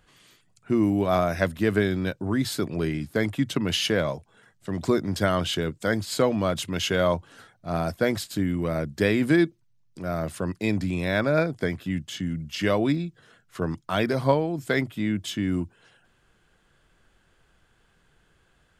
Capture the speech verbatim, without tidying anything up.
who uh, have given recently. Thank you to Michelle from Clinton Township. Thanks so much, Michelle. Uh, thanks to uh, David uh, from Indiana. Thank you to Joey from Idaho. Thank you to